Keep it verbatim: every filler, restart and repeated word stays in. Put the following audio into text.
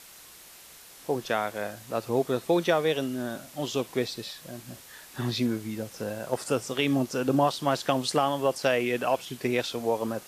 volgend jaar, uh, laten we hopen dat volgend jaar weer een uh, onze dorp quiz is. En, uh, dan zien we wie dat, uh, of dat er iemand uh, de Masterminds kan verslaan, of dat zij uh, de absolute heerser worden met